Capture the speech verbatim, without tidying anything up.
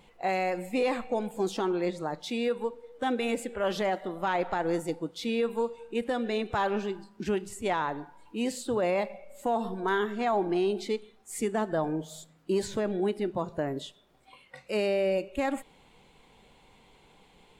é, ver como funciona o Legislativo, também esse projeto vai para o Executivo e também para o Judiciário. Isso é formar realmente cidadãos. Isso é muito importante. É, quero